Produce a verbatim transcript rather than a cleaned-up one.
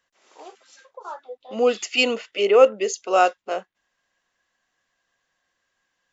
мультфильм вперед бесплатно